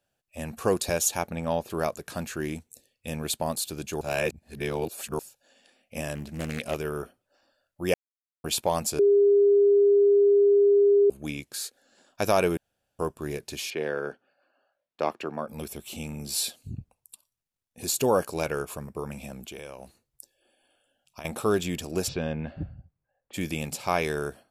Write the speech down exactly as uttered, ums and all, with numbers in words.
and protests happening all throughout the country in response to the George Floyd and many other responses weeks, I thought it would be appropriate to share Doctor Martin Luther King's historic letter from a Birmingham jail. I encourage you to listen to the entire